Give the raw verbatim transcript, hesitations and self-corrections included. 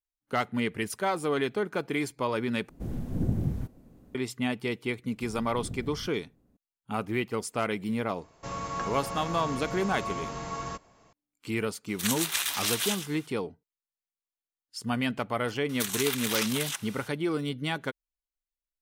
Как мы и предсказывали, только три с половиной для снятия техники заморозки души, ответил старый генерал. В основном заклинатели. Кирос кивнул, а затем взлетел. С момента поражения в древней войне не проходило ни дня, как